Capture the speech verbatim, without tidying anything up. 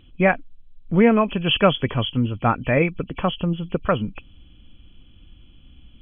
Yet, we are not to discuss the customs of that day, but the customs of the present.